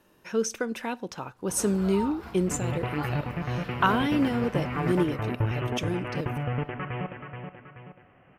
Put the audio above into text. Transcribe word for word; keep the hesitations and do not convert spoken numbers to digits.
host from Travel Talk with some new insider info. I know that many of you have dreamt of